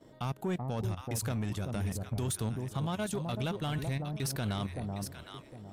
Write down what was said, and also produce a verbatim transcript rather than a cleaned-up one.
आपको एक पौधा इसका मिल जाता है। दोस्तों, हमारा जो अगला प्लांट है इसका नाम है